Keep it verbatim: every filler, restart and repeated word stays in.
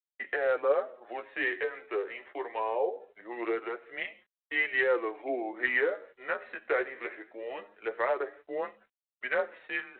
ela, você, أنت informal هو الرسمي. اللي ela هو هي نفس التعريف رح يكون. الأفعال رح تكون بنفس